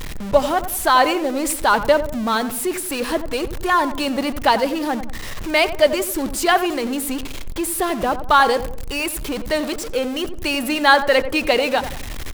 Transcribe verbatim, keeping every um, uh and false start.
ਬਹੁਤ ਸਾਰੇ ਨਵੇਂ ਸਟਾਰਟਅਪ ਮਾਨਸਿਕ ਸਿਹਤ 'ਤੇ ਧਿਆਨ ਕੇਂਦਰਿਤ ਕਰ ਰਹੇ ਹਨ! ਮੈਂ ਕਦੇ ਸੋਚਿਆ ਵੀ ਨਹੀਂ ਸੀ ਕੀ ਸਾਡਾ ਭਾਰਤ ਇਸ ਖੇਤਰ ਵਿੱਚ ਇੰਨੀ ਤੇਜ਼ੀ ਨਾਲ ਤਰੱਕੀ ਕਰੇਗਾ।